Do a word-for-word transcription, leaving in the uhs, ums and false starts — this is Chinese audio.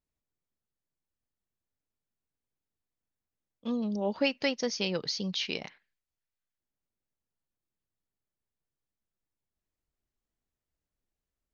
嗯，我会对这些有兴趣耶。